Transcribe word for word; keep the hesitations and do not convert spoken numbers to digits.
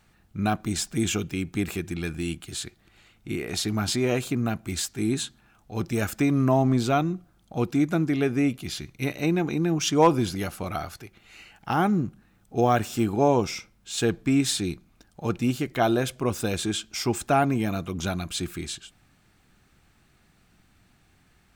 να πιστείς ότι υπήρχε τηλεδιοίκηση. Η σημασία έχει να πιστείς ότι αυτοί νόμιζαν ότι ήταν τηλεδιοίκηση. Είναι, είναι ουσιώδης διαφορά αυτή. Αν ο αρχηγός σε πείσει ότι είχε καλές προθέσεις, σου φτάνει για να τον ξαναψηφίσεις.